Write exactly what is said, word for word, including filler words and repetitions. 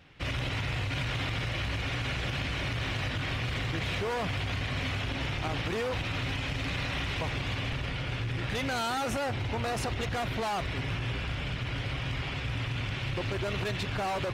Fechou. Abriu. Inclina a asa, começa a aplicar flap. Tô pegando vento de cauda